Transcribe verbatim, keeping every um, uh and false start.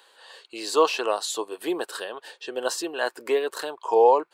היא זו של הסובבים אתכם, שמנסים לאתגר אתכם כל